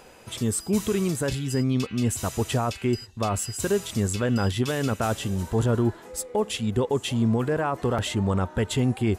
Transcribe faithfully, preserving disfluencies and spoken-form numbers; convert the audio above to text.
S kulturním zařízením města Počátky vás srdečně zve na živé natáčení pořadu Z očí do očí moderátora Šimona Pečenky.